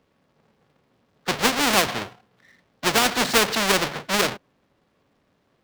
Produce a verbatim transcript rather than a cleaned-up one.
Completely healthy. Your doctor said to you, you have